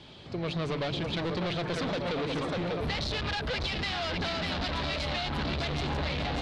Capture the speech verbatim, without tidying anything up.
Tu można zobaczyć, czego tu można posłuchać przede wszystkim. W zeszłym roku nie było, to zobaczyliśmy, co tu będzie.